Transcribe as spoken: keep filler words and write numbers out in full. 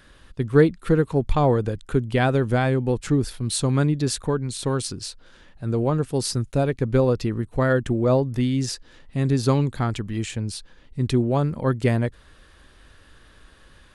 the great critical power that could gather valuable truth from so many discordant sources, and the wonderful synthetic ability required to weld these and his own contributions into one organic